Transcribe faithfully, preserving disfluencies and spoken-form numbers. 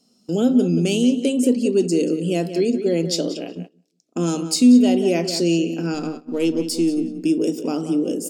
One of the main things that he would do, he had three grandchildren, um, two that he actually uh, were able to be with while he was